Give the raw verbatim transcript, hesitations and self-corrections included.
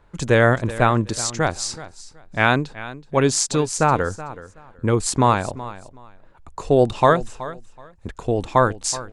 there and found distress, and, what is still sadder, no smile, a cold hearth and cold hearts.